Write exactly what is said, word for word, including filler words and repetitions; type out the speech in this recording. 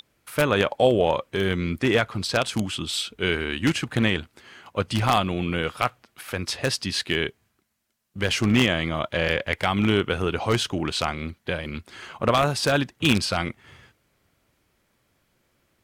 falder jeg over, øh, det er Koncerthusets øh, YouTube-kanal, og de har nogle øh, ret fantastiske versioneringer af, af gamle, hvad hedder det, højskolesange derinde. Og der var særligt en sang,